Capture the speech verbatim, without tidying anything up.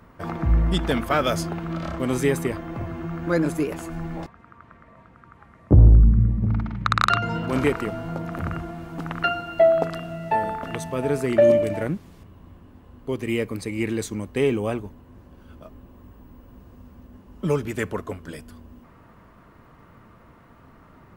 Y te enfadas. Buenos días, tía. Buenos días. Buen día, tío. ¿Los padres de Ailul vendrán? Podría conseguirles un hotel o algo. Lo olvidé por completo.